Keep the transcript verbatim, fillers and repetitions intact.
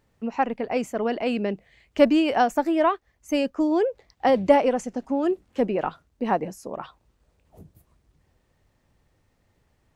المحرك الأيسر والأيمن كبيرة صغيرة سيكون الدائرة ستكون كبيرة بهذه الصورة.